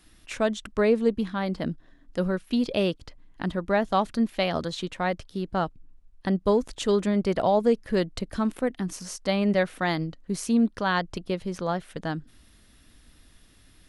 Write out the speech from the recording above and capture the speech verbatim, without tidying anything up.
trudged bravely behind him, though her feet ached and her breath often failed as she tried to keep up. And both children did all they could to comfort and sustain their friend, who seemed glad to give his life for them.